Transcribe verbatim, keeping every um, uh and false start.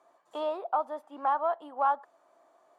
Ell els estimava igual que